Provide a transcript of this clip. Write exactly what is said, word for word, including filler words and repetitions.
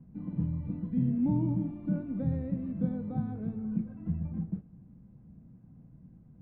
Die moeten wij bewaren.